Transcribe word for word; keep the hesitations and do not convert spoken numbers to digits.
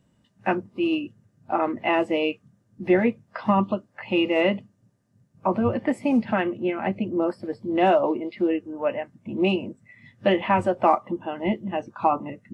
empathy um, as a very complicated, although at the same time, you know, I think most of us know intuitively what empathy means, but it has a thought component, it has a cognitive